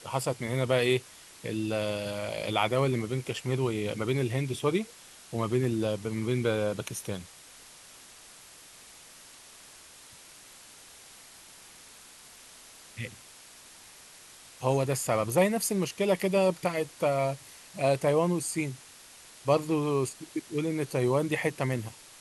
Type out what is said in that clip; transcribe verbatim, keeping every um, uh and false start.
حصلت من هنا بقى ايه ال- العداوه اللي ما بين كشمير وما بين الهند سوري، وما بين ال... ما بين ب- باكستان. هو ده السبب، زي نفس المشكله كده بتاعت آه، آه، تايوان والصين. برضو الصين بتقول ان تايوان دي حته منها.